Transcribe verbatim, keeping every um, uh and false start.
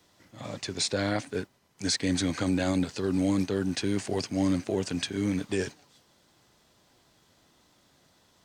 uh, to the staff that this game's going to come down to third and one, third and two, fourth and one, and fourth and two, and it did.